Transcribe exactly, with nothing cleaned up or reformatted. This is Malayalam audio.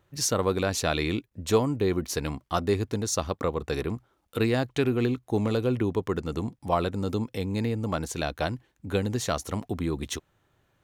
കേംബ്രിഡ്ജ് സർവകലാശാലയിൽ ജോൺ ഡേവിഡ്സണും അദ്ദേഹത്തിന്റെ സഹപ്രവർത്തകരും റിയാക്ടറുകളിൽ കുമിളകൾ രൂപപ്പെടുന്നതും വളരുന്നതും എങ്ങനെയെന്ന് മനസ്സിലാക്കാൻ ഗണിതശാസ്ത്രം ഉപയോഗിച്ചു.